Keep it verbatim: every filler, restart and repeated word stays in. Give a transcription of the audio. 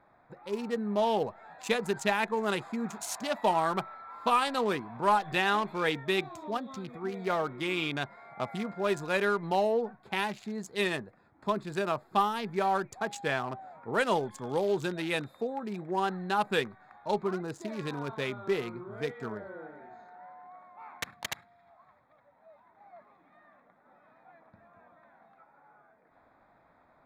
Aiden Mull sheds a tackle and a huge stiff arm. Finally brought down for a big twenty-three-yard gain. A few plays later, Mull cashes in, punches in a five-yard touchdown. Reynolds rolls in the end forty-one nothing, opening the season with a big victory.